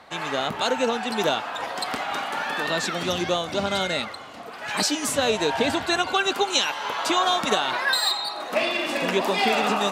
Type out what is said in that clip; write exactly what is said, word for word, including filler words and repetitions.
입니다. 빠르게 던집니다. 또 다시 공격 리바운드 하나은행. 다시 인사이드. 계속되는 골밑 공략. 튀어나옵니다. 공격권 케이디비 생명